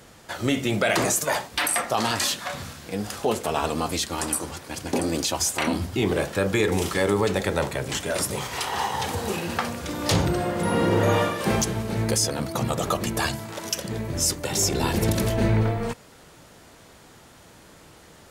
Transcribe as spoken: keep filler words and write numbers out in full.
Meeting berekeztve. Tamás, én hol találom a vizsgaanyagomat, mert nekem nincs asztalom. Imre, te bérmunkaerő vagy, neked nem kell vizsgázni. Köszönöm, Kanada kapitány. Szuper Szilárd.